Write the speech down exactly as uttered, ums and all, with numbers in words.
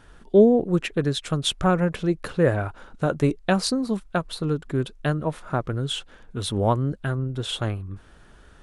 or which it is transparently clear that the essence of absolute good and of happiness is one and the same.